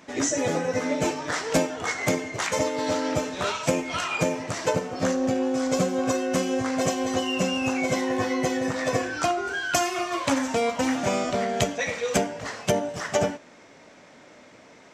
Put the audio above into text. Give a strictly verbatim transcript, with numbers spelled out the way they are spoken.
Isa nga para din yun.